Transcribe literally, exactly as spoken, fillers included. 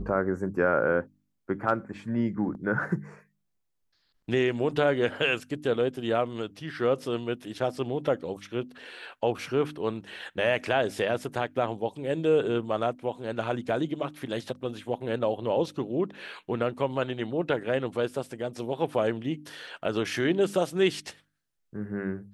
Montage sind ja äh, bekanntlich nie gut, ne? Nee, Montage, es gibt ja Leute, die haben T-Shirts mit "Ich hasse Montag" Aufschrift, Aufschrift und naja, klar, ist der erste Tag nach dem Wochenende, äh, man hat Wochenende Halligalli gemacht, vielleicht hat man sich Wochenende auch nur ausgeruht und dann kommt man in den Montag rein und weiß, dass eine ganze Woche vor einem liegt. Also schön ist das nicht. Mhm.